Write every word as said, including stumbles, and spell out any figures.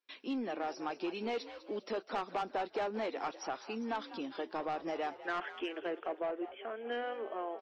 ինը ռազմագերիներ, ութը քաղբանտարկյալներ, Արցախի նախկին ղեկավարները։ Նախկին ղեկավարությանը